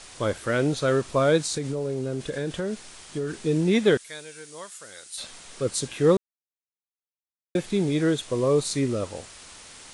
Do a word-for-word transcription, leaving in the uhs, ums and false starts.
"My friends," I replied, signaling them to enter, "you're in neither Canada nor France, but securely fifty meters below sea level."